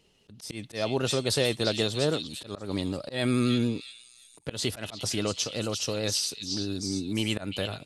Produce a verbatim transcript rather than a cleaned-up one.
Si te aburres o lo que sea y te la quieres ver, te la recomiendo. Um, pero sí, Final Fantasy el ocho, el ocho es mi vida entera.